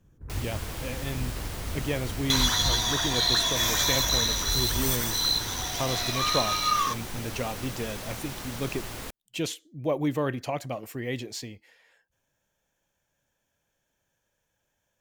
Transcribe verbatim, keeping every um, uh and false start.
Yeah, and again, as we are looking at this from the standpoint of reviewing Thomas Dimitrov and, and the job he did, I think you look at just what we've already talked about in free agency.